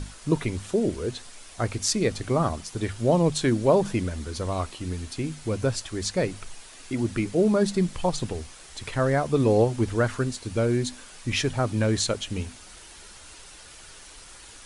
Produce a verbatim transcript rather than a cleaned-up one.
Looking forward, I could see at a glance that if one or two wealthy members of our community were thus to escape, it would be almost impossible to carry out the law with reference to those who should have no such means.